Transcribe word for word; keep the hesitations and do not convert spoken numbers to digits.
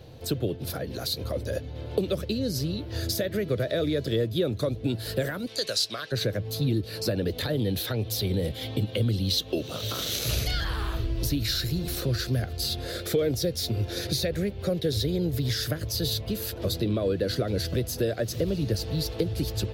zu Boden fallen lassen konnte. Und noch ehe sie, Cedric oder Elliot reagieren konnten, rammte das magische Reptil seine metallenen Fangzähne in Emilys Oberarm. Sie schrie vor Schmerz, vor Entsetzen. Cedric konnte sehen, wie schwarzes Gift aus dem Maul der Schlange spritzte, als Emily das Biest endlich zu